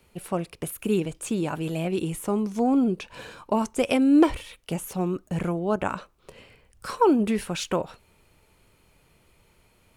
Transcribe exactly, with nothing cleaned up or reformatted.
folk beskriver tida vi lever i som vond, og at det er mørket som råder. Kan du forstå?